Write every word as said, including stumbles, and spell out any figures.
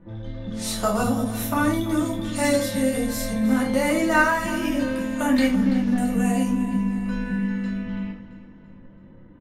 So I will find new pleasures in my daylight, running in the rain.